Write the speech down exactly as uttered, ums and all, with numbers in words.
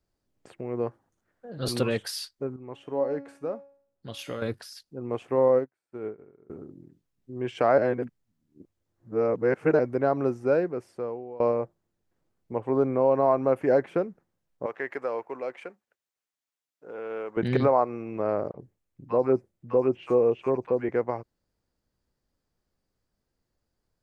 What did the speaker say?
اسمه ايه ده؟ مستر المش... اكس. المشروع اكس ده. مشروع اكس. المشروع اكس آه، مش عارف يعني. ده بيفرق الدنيا عاملة ازاي، بس هو المفروض ان هو نوعا ما في اكشن. هو كده كده هو كله اكشن. آه، بيتكلم امم. عن آه، ضابط ضابط ش- شرطة بيكافح